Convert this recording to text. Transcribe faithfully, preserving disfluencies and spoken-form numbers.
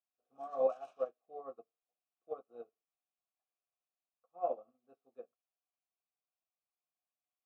tomorrow after I pour the pour the column, this will get